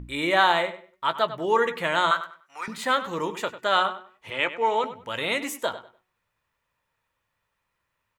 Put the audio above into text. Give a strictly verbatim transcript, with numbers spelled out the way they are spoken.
ए. आय. आतां बोर्ड खेळांत मनशांक हरोवंक शकता हें पळोवन बरें दिसता.